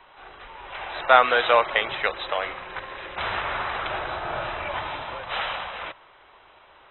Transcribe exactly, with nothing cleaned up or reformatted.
Spam those arcane shots time.